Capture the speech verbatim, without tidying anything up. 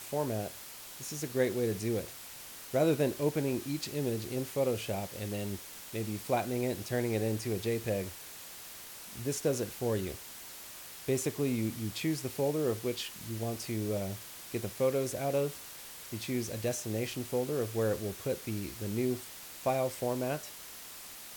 format, this is a great way to do it. Rather than opening each image in Photoshop and then maybe flattening it and turning it into a JPEG, this does it for you. Basically, you, you choose the folder of which you want to uh, get the photos out of. You choose a destination folder of where it will put the, the new file format.